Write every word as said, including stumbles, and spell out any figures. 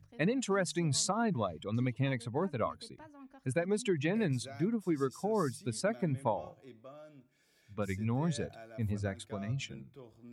An interesting sidelight on the mechanics of orthodoxy is that Mister Jennens dutifully records the second fall, but ignores it in his explanation.